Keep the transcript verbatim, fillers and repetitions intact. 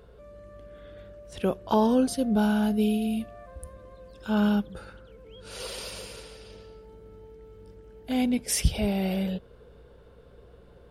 through all the body, up, and exhale